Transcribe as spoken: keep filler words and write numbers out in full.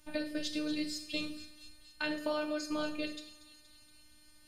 Festival is spring and farmers market.